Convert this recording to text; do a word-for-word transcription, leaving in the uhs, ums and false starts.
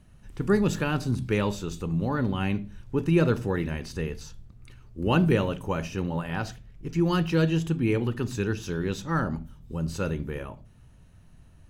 to bring Wisconsin's bail system more in line with the other forty-nine states. One ballot question will ask if you want judges to be able to consider serious harm when setting bail.